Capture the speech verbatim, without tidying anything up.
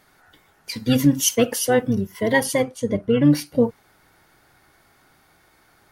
Zu diesem Zweck sollten die Fördersätze der Bildungsprogramme